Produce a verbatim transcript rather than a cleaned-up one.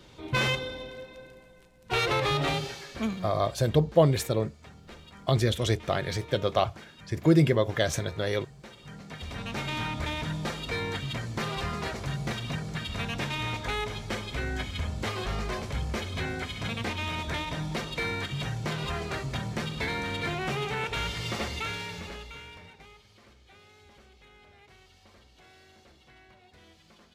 mm. uh, sen ponnistelun ansiosta osittain, ja sitten tota, sit kuitenkin voi kokea sen, että no ei ollut.